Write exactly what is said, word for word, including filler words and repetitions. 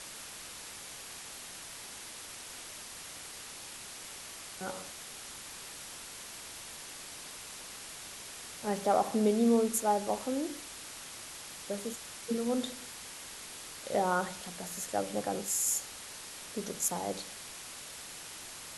Ja. Aber ich glaube auch Minimum zwei Wochen. Das ist lohnt. Ja, ich glaube, das ist, glaube ich, eine ganz gute Zeit.